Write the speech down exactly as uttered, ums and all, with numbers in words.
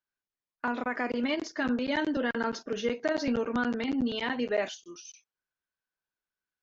Els requeriments canvien durant els projectes i normalment n'hi ha diversos.